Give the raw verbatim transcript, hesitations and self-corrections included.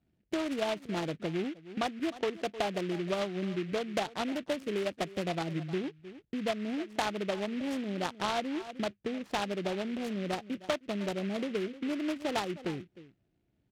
Victoria ಸ್ಮಾರಕವು ಮಧ್ಯ ಕೋಲ್ಕತ್ತಾದಲ್ಲಿರುವ ಒಂದು ದೊಡ್ಡ ಅಮೃತಶಿಲೆಯ ಕಟ್ಟಡವಾಗಿದ್ದು, ಇದನ್ನು ಸಾವಿರದ ಒಂಬೈನೂರ ಆರು ಮತ್ತು ಸಾವಿರದ ಒಂಬೈನೂರ ಇಪ್ಪತ್ತೊಂದರ ನಡುವೆ ನಿರ್ಮಿಸಲಾಯಿತು.